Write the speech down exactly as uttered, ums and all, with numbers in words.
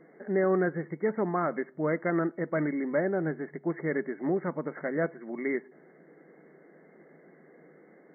νεοναζιστικές ομάδες που έκαναν επανειλημμένα ναζιστικούς χαιρετισμούς από τα σκαλιά της Βουλής.